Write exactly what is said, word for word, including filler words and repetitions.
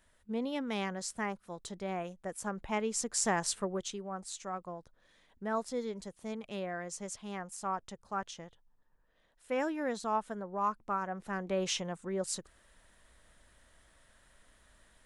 Many a man is thankful today that some petty success for which he once struggled melted into thin air as his hand sought to clutch it. Failure is often the rock-bottom foundation of real success.